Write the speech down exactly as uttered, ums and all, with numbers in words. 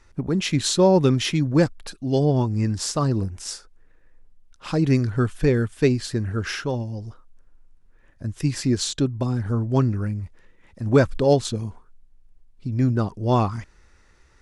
But when she saw them, she wept long in silence, hiding her fair face in her shawl. And Theseus stood by her wondering, and wept also, he knew not why.